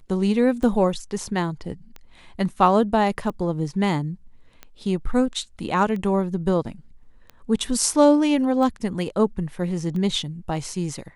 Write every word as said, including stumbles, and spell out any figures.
the leader of the horse dismounted, and followed by a couple of his men, he approached the outer door of the building, which was slowly and reluctantly opened for his admission by Caesar.